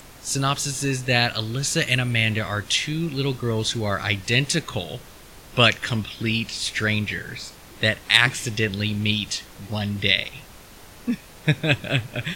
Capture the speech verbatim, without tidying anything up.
Synopsis is that Alyssa and Amanda are two little girls who are identical but complete strangers that accidentally meet one day.